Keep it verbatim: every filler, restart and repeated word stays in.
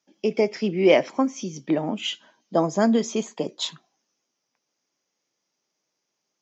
est attribué à Francis Blanche dans un de ses sketches.